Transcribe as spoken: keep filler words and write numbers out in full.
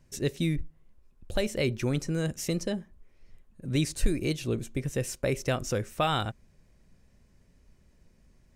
If you place a joint in the center, these two edge loops, because they're spaced out so far,